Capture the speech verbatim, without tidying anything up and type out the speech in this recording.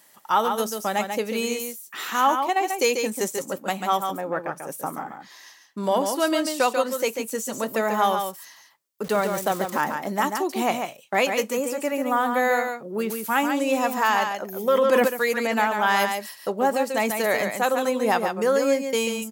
all of those fun activities, how can I stay consistent with my health and my workouts this summer? Most women struggle to stay consistent with their health during the summertime, and that's okay, right? The days are getting longer. We finally have had a little bit of freedom in our lives. The weather's nicer, and suddenly we have a million things